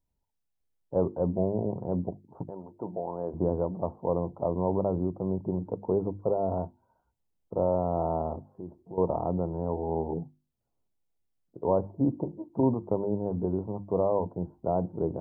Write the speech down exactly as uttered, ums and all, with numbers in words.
É, é bom, é bom, é muito bom, né, viajar para fora, no caso, no Brasil também tem muita coisa para para ser explorada, né? O, eu acho que tem de tudo também, né? Beleza natural, tem cidades legais.